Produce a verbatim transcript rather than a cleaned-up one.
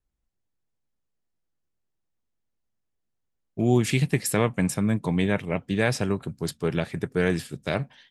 Uy, fíjate que estaba pensando en comidas rápidas, algo que pues, pues la gente pudiera disfrutar.